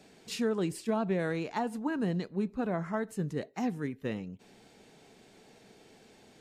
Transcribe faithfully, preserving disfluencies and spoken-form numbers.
Shirley Strawberry, as women, we put our hearts into everything.